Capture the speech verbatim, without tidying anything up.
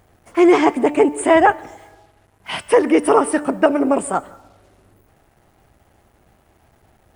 انا هكذا كنتسارى حتى لقيت راسي قدام المرصه.